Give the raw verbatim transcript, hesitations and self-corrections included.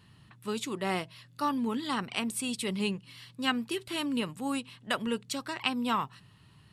Với chủ đề Con muốn làm em xê truyền hình nhằm tiếp thêm niềm vui, động lực cho các em nhỏ